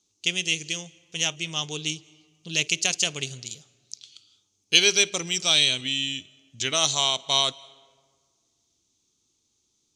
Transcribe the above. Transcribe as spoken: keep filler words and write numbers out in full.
ਕਿਵੇਂ ਦੇਖਦੇ ਹੋ ਪੰਜਾਬੀ ਮਾਂ ਬੋਲੀ ਨੂੰ ਲੈ ਕੇ ਚਰਚਾ ਬੜੀ ਹੁੰਦੀ ਆ? ਇਹਦੇ 'ਤੇ ਪਰਮੀਤ ਆਏ ਆ ਵੀ ਜਿਹੜਾ ਆਹ ਆਪਾਂ